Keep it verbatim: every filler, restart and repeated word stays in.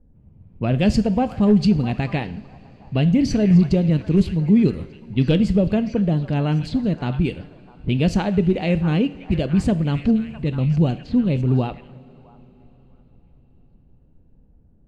Warga setempat Fauji mengatakan, banjir selain hujan yang terus mengguyur juga disebabkan pendangkalan Sungai Tabir, hingga saat debit air naik tidak bisa menampung dan membuat sungai meluap.